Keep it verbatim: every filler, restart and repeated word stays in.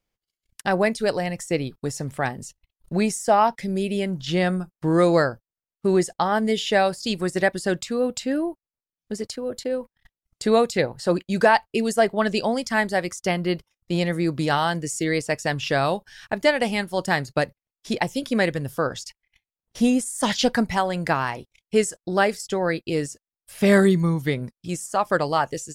I went to Atlantic City with some friends. We saw comedian Jim Breuer, who is on this show. Steve, was it episode two oh two? Was it two oh two? two oh two. So you got, it was like one of the only times I've extended the interview beyond the SiriusXM show. I've done it a handful of times, but he, I think he might have been the first. He's such a compelling guy. His life story is very moving. He's suffered a lot. This is